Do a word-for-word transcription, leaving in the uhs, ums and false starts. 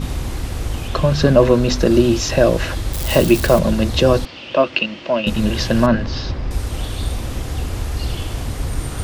Concern over Mister Lee's health had become a major talking point in recent months.